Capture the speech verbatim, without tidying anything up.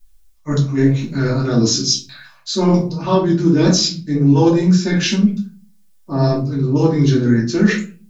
earthquake uh, analysis. So how we do that? In the loading section, uh, in the loading generator,